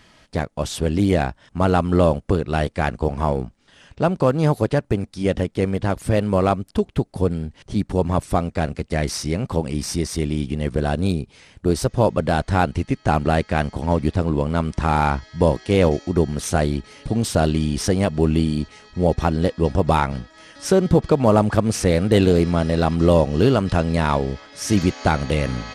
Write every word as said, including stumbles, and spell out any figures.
จากออสเตรเลียมาลำลองเปิดรายการของเฮาลำก่อนนี้เฮาก็จัดเป็นเกียรติให้แก่มิตรแฟนหมอลำทุกๆคนที่พร้อมรับฟังการกระจายเสียงของเอเชียเสรีอยู่ในเวลานี้โดยเฉพาะบรรดาท่านที่ติดตามรายการของเฮาอยู่ทางหลวงนำทาบ่อแก้วอุดมไซพงศาลีสยบุรีหัวพันและหลวงพระบางเชิญพบกับหมอลำคำแสนได้เลยมาในลำลองหรือลำทางยาวชีวิตต่างแดน